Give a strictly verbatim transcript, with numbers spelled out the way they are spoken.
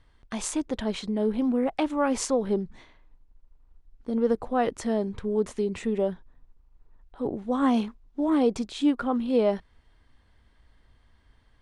I said that I should know him wherever I saw him. Then with a quiet turn towards the intruder, "Oh, why, why did you come here?"